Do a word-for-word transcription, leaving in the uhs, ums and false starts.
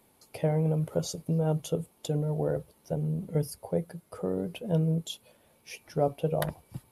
Carrying an impressive amount of dinnerware, but then an earthquake occurred and she dropped it all.